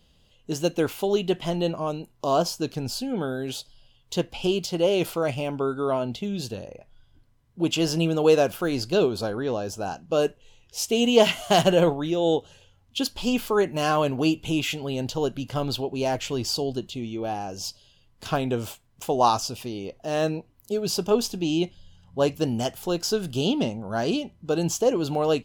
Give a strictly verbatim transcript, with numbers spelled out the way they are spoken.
is that they're fully dependent on us, the consumers, to pay today for a hamburger on Tuesday. Which isn't even the way that phrase goes, I realize that. But Stadia had a real, just pay for it now and wait patiently until it becomes what we actually sold it to you as kind of philosophy. And it was supposed to be like the Netflix of gaming, right? But instead it was more like,